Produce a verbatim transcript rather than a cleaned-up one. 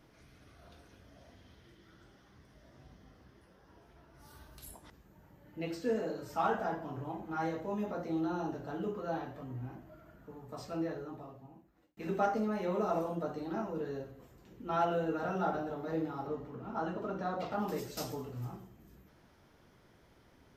Next salt add பண்ணுறோம். நான் எப்போவுமே பார்த்தீங்கன்னா அந்த கல்லுப்பு தான் ஆட் பண்ணுவேன். இப்போ ஃபஸ்ட்லேருந்தே அதுதான் பார்ப்போம். இது பார்த்தீங்கன்னா எவ்வளோ அளவுன்னு பார்த்தீங்கன்னா ஒரு நாலு விரல் அடங்குற மாதிரி நான் அளவு போடுவேன். அதுக்கப்புறம் தேவைப்பட்டால் நம்ம எக்ஸ்ட்ரா போட்டுக்கலாம்.